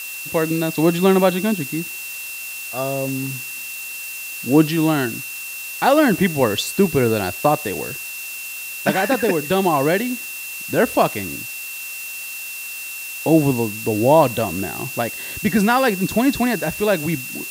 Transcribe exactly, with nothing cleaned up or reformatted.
part in that. So what'd you learn about your country, Keith? Um, what'd you learn? I learned people are stupider than I thought they were. Like, I thought they were dumb already. They're fucking over the, the wall dumb now. Like, because now, like, in twenty twenty, I feel like we